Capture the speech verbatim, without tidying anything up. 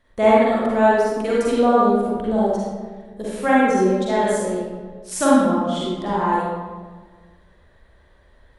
Then uprose the guilty longing for blood, the frenzy of jealousy. Someone should die.